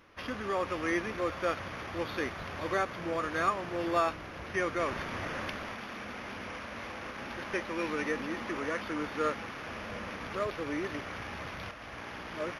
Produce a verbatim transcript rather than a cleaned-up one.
Should be relatively easy, but uh, we'll see. I'll grab some water now and we'll uh, see how it goes. This takes a little bit of getting used to, but actually was uh, relatively easy. No, this